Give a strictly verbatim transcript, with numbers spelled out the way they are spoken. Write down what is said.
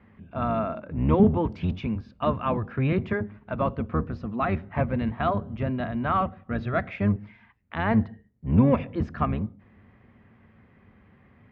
uh, noble teachings of our Creator about the purpose of life, heaven and hell, Jannah and Nar, resurrection. And Nuh is coming.